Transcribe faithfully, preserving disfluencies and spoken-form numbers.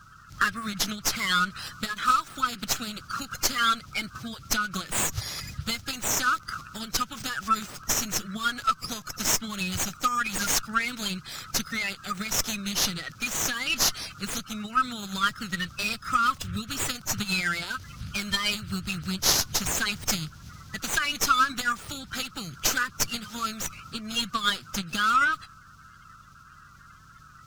Aboriginal town about halfway between Cooktown and Port Douglas. They've been stuck on top of that roof since one o'clock this morning as authorities are scrambling to create a rescue mission. At this stage, it's looking more and more likely that an aircraft will be sent to the area and they will be winched to safety. At the same time, there are four people trapped in homes in nearby Dagara